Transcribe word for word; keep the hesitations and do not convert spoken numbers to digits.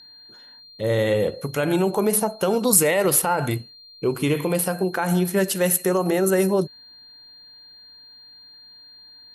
É, pra mim não começar tão do zero, sabe? Eu queria começar com um carrinho que já tivesse pelo menos aí rodando